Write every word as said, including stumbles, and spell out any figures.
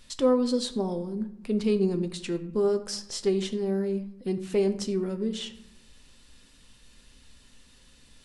The store was a small one, containing a mixture of books, stationery, and fancy rubbish.